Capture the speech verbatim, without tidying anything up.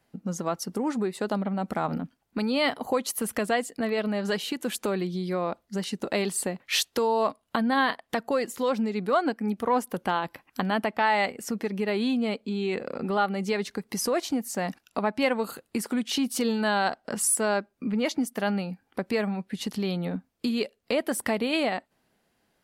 называться дружбой, и все там равноправно. Мне хочется сказать, наверное, в защиту, что ли, ее, в защиту Эльсы, что она такой сложный ребенок не просто так. Она такая супергероиня и главная девочка в песочнице. Во-первых, исключительно с внешней стороны, по первому впечатлению. И это скорее